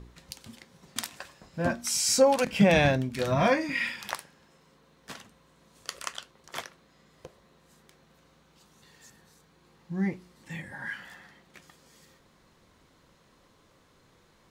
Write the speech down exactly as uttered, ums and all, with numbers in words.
that soda can guy. Right there.